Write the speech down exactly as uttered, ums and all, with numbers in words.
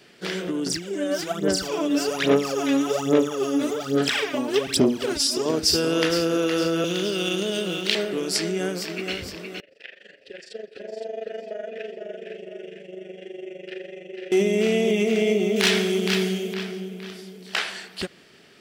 روزی من تو دستاته روزیم کس و کار من